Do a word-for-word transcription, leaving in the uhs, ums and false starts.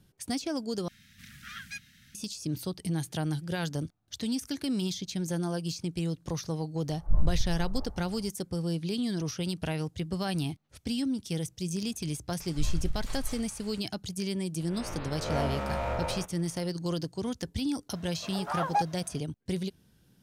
С начала года тысяча семьсот иностранных граждан, что несколько меньше, чем за аналогичный период прошлого года. Большая работа проводится по выявлению нарушений правил пребывания. В приемнике распределителей с последующей депортацией на сегодня определены девяносто два человека. Общественный совет города-курорта принял обращение к работодателям, привлекая